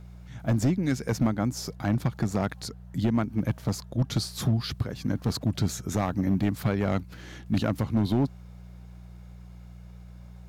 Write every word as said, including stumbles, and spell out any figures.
Ein Segen ist erstmal ganz einfach gesagt, jemandem etwas Gutes zusprechen, etwas Gutes sagen. In dem Fall ja nicht einfach nur so